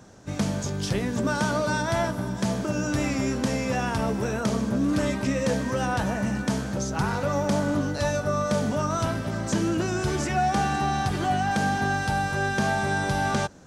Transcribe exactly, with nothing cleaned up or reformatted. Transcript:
Change my life, believe me, I will make it right. 'Cause I don't ever want to lose your love.